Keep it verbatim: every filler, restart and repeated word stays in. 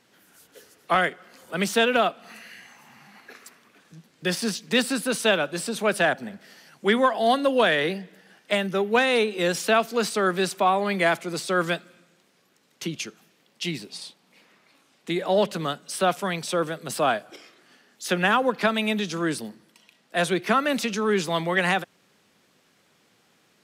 All right, let me set it up. This is, this is the setup. This is what's happening. We were on the way, and the way is selfless service following after the servant teacher, Jesus, the ultimate suffering servant Messiah. So now we're coming into Jerusalem. As we come into Jerusalem, we're going to have